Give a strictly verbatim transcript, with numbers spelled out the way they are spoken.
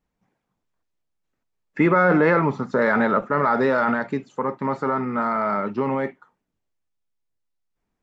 في بقى اللي هي المسلسلات، يعني الافلام العاديه، يعني اكيد اتفرجت مثلا آه، جون ويك.